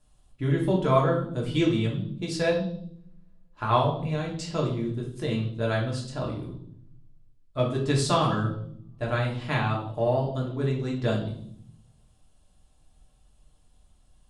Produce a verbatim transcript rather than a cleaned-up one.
"Beautiful daughter of Helium," he said, "how may I tell you the thing that I must tell you of the dishonor that I have all unwittingly done you?"